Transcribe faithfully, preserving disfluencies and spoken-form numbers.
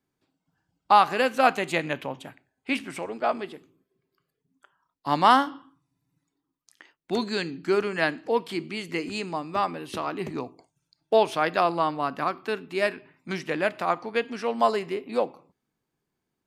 Ahiret zaten cennet olacak. Hiçbir sorun kalmayacak. Ama bugün görünen o ki bizde iman ve amel-i salih yok. Olsaydı Allah'ın vaadi haktır. Diğer müjdeler tahakkuk etmiş olmalıydı. Yok.